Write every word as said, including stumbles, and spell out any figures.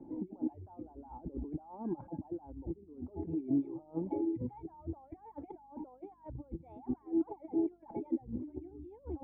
Nhưng mà tại sao là là ở độ tuổi đó mà không phải là một cái người có kinh nghiệm nhiều hơn? Cái độ tuổi đó là cái độ tuổi vừa trẻ và có thể là chưa lập gia đình, chưa dướng díu